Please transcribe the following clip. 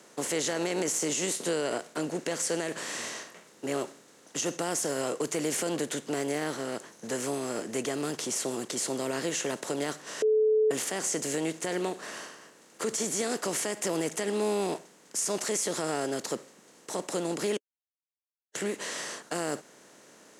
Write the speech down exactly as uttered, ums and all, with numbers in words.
On fait jamais, mais c'est juste euh, un goût personnel. Mais on, je passe euh, au téléphone de toute manière euh, devant euh, des gamins qui sont, qui sont dans la rue. Je suis la première à le faire. C'est devenu tellement quotidien qu'en fait, on est tellement centré sur euh, notre propre nombril. Plus, euh,